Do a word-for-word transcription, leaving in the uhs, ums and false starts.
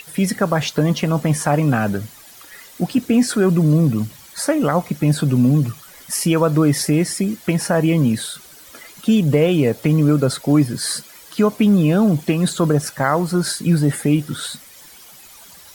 Física bastante é não pensar em nada. O que penso eu do mundo? Sei lá o que penso do mundo. Se eu adoecesse, pensaria nisso. Que ideia tenho eu das coisas? Que opinião tenho sobre as causas e os efeitos?